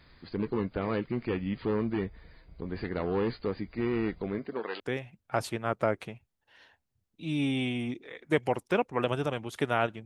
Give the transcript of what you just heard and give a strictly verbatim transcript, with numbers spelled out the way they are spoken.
Usted me comentaba, Elkin, que allí fue donde, donde se grabó esto, así que coméntenos. Hacia un ataque. Y eh, de portero probablemente también busquen a alguien.